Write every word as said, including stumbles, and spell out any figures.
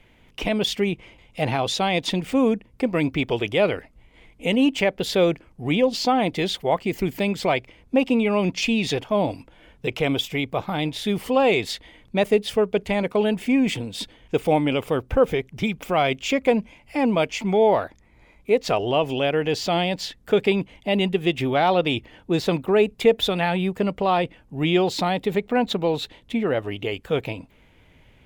chemistry, and how science and food can bring people together. In each episode, real scientists walk you through things like making your own cheese at home, the chemistry behind soufflés, methods for botanical infusions, the formula for perfect deep-fried chicken, and much more. It's a love letter to science, cooking, and individuality, with some great tips on how you can apply real scientific principles to your everyday cooking.